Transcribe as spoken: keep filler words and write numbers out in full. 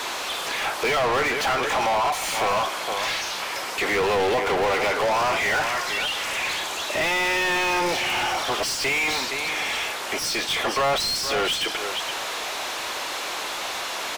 They are ready, time to come off. Uh, give you a little look at what I got going on here. And little steam. You can see it's compressed. There's two.